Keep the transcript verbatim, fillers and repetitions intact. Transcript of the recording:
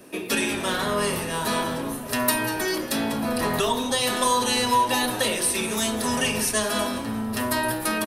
Primavera, ¿dónde podré evocarte si no en tu risa?